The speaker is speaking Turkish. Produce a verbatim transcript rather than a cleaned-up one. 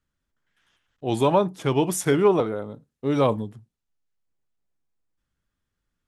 O zaman kebabı seviyorlar yani. Öyle anladım.